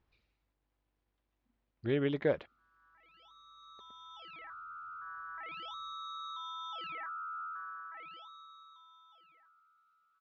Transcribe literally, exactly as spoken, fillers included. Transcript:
Really, really good.